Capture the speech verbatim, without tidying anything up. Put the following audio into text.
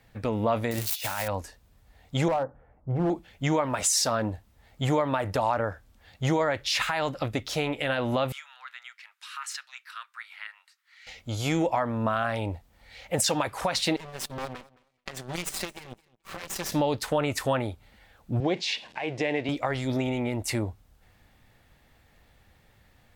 beloved child. You are, you, you are my son. You are my daughter. You are a child of the King, and I love you more than you can possibly comprehend. You are mine. And so my question in this moment, as we sit in crisis mode twenty twenty, which identity are you leaning into?